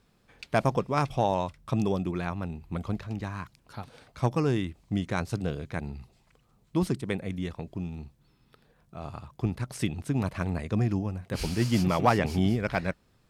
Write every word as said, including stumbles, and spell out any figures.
แต่ปรากฏว่าพอคำนวณดูแล้วมันมันค่อนข้างยากเขาก็เลยมีการเสนอกันรู้สึกจะเป็นไอเดียของคุณคุณทักษิณซึ่งมาทางไหนก็ไม่รู้นะแต่ผมได้ยินมาว่าอย่างนี้แล้วกันนะ